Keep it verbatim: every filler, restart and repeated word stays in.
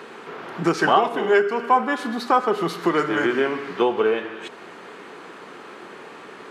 Да се готвим, ето това беше достатъчно според мен. Ще видим, добре.